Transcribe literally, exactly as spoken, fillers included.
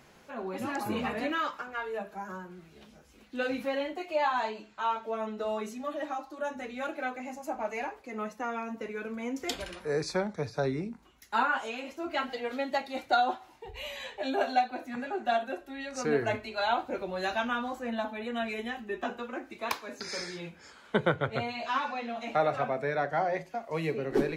Pero bueno, o sea, sí, aquí no han habido cambios así. Lo diferente que hay a cuando hicimos el house tour anterior, creo que es esa zapatera, que no estaba anteriormente. Esa que está allí. Ah, esto que anteriormente aquí estaba en la, la cuestión de los dardos tuyos cuando sí. practicábamos, pero como ya ganamos en la feria navideña de tanto practicar, pues súper bien. eh, ah, bueno. Esta... A la zapatera acá, esta. Oye, sí. pero que